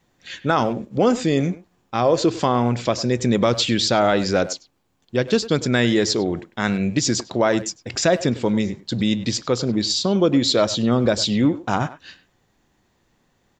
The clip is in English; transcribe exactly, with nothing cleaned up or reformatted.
Now, one thing I also found fascinating about you, Sarah, is that you're just twenty-nine years old, and this is quite exciting for me to be discussing with somebody who's as young as you are.